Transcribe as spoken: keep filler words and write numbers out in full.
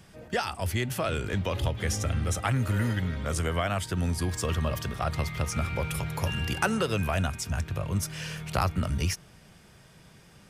Ja, auf jeden Fall in Bottrop gestern. Das Anglühen. Also wer Weihnachtsstimmung sucht, sollte mal auf den Rathausplatz nach Bottrop kommen. Die anderen Weihnachtsmärkte bei uns starten am nächsten